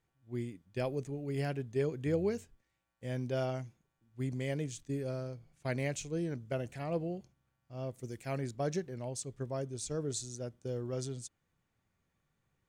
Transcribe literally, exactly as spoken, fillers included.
we dealt with what we had to deal deal with, and uh, we managed the uh, financially and been accountable uh, for the county's budget, and also provide the services that the residents.